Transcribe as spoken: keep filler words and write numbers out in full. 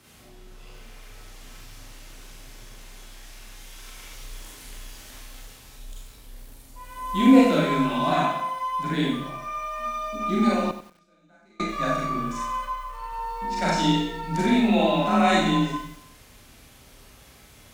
夢というのはドリーム、夢を持っている人にだけやってくるんです。しかしドリームを持たないで